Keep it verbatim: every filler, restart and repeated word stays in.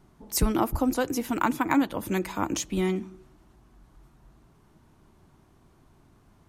Option aufkommt, sollten Sie von Anfang an mit offenen Karten spielen.